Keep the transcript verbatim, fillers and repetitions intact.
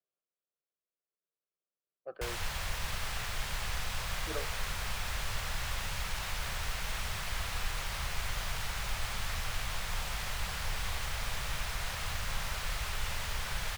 Ok. Pero,